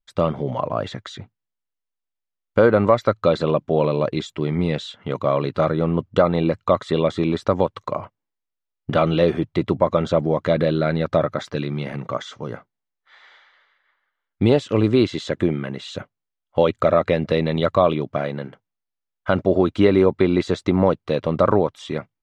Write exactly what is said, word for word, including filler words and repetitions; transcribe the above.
staan humalaiseksi. Pöydän vastakkaisella puolella istui mies, joka oli tarjonnut Danille kaksi lasillista vodkaa. Dan löyhytti tupakan savua kädellään ja tarkasteli miehen kasvoja. Mies oli viisissä kymmenissä, hoikkarakenteinen ja kaljupäinen. Hän puhui kieliopillisesti moitteetonta ruotsia,